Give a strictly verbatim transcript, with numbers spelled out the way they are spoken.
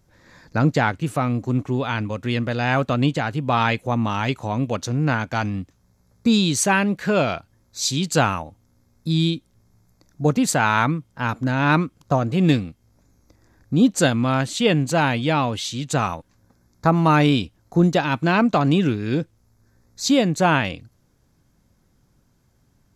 หลังจากที่ฟังคุณครูอ่านบทเรียนไปแล้วตอนนี้จะอธิบายความหมายของบทสนทนากัน第三课洗澡一บทที่สามอาบน้ำตอนที่หนึ่ง你怎么现在要洗澡ทำไมคุณจะอาบน้ำตอนนี้หรือ现在